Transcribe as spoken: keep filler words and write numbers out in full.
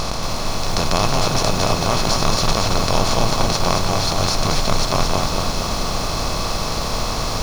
Der Bahnhof ist an der am nördlichsten anzutreffenden Bauform eines Bahnhofs als Durchgangsbahnhof.